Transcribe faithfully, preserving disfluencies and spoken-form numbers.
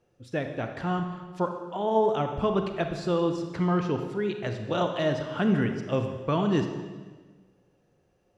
Substack dot com for all our public episodes, commercial free, as well as hundreds of bonus